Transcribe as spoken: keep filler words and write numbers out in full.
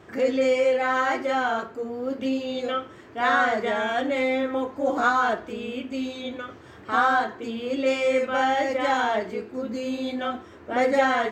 ગલે રાજા કૂદીનો રાજાને મોકું હાથી દીનો હાથી લે બજાજ કૂદીનો બજાજ